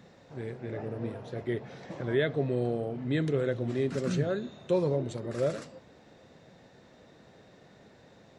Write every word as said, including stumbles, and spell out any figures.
de, de la economía. O sea que en realidad como miembros de la comunidad internacional todos vamos a perder.